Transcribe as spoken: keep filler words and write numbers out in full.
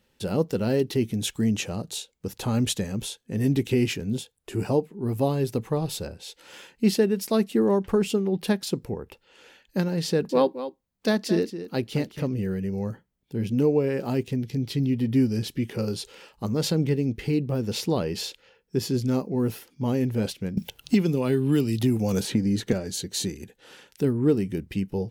out that I had taken screenshots with timestamps and indications to help revise the process. He said, "It's like you're our personal tech support." And I said, well, well that's, that's it. it. I can't, I can't come here anymore. There's no way I can continue to do this because unless I'm getting paid by the slice, this is not worth my investment, even though I really do want to see these guys succeed. They're really good people.